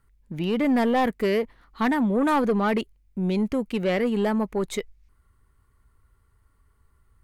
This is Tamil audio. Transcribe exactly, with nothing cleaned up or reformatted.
வீடு நல்லா இருக்கு, ஆனா மூணாவது மாடி, மின்தூக்கி வேற இல்லாம போச்சு.